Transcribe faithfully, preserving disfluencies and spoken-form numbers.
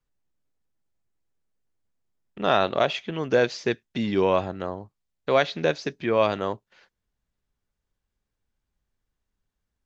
Não, eu acho que não deve ser pior, não. Eu acho que não deve ser pior, não.